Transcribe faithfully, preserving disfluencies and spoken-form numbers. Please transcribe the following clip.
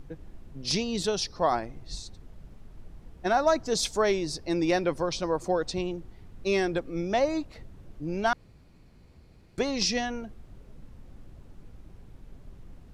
Jesus Christ. And I like this phrase in the end of verse number fourteen, and make not vision